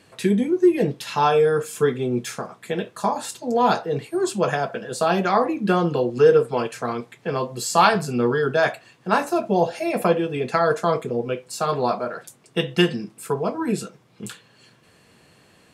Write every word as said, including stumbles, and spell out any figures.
to do the entire frigging trunk, and it cost a lot. And here's what happened, is I had already done the lid of my trunk and the sides and the rear deck, and I thought, well, hey, if I do the entire trunk, it'll make it sound a lot better. It didn't, for one reason.